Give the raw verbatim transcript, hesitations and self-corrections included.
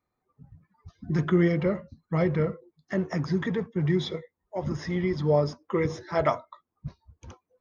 The creator, writer, and executive producer of the series was Chris Haddock.